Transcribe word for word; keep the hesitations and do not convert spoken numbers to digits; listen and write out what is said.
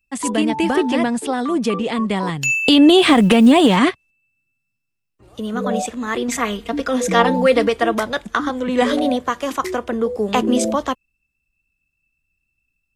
Masih banyak banget memang selalu jadi andalan. Ini harganya ya. Ini mah kondisi kemarin, say. Tapi kalau sekarang gue udah better banget. Alhamdulillah. Ini nih pakai faktor pendukung Acne Spot.